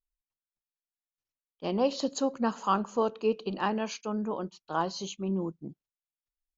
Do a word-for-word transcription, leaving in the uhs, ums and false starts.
Der nächste Zug nach Frankfurt geht in einer Stunde und dreißig Minuten